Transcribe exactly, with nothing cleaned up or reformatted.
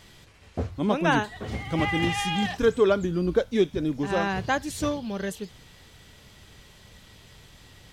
Maman, comment tu es si très tôt l'ambi, nous nous gosa. Ah, t'as dit ça, mon respect.